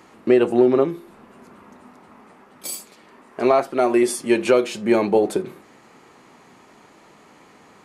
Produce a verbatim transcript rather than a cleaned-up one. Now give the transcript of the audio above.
made of aluminum. And last but not least, your jug should be unbolted.